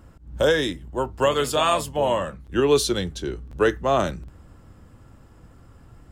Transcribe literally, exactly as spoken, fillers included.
Hey, we're Brothers Osborne. You're listening to Break Mine.